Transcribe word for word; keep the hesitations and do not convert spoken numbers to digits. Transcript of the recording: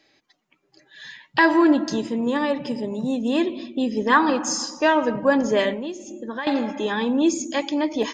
Abuneggif-nni i rekben Yidir, ibda ittṣeffir deg wanzaren-is, dɣa yeldi imi-s akken ad t-yeḥbes.